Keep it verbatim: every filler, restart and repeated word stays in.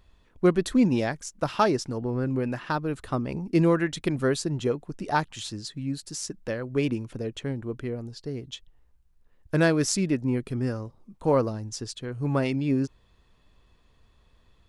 where between the acts the highest noblemen were in the habit of coming in order to converse and joke with the actresses who used to sit there waiting for their turn to appear on the stage. And I was seated near Camille, Coraline's sister, whom I amused